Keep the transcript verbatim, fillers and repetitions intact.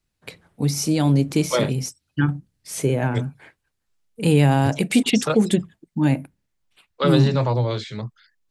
Aussi, en été, Ouais, c'est c'est bien. C'est, euh, mais et, euh, et puis, tu ça, trouves de... Ouais. ouais, vas-y, Mm. non, pardon, excuse-moi.